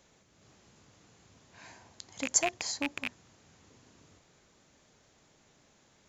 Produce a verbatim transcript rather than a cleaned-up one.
рецепт супа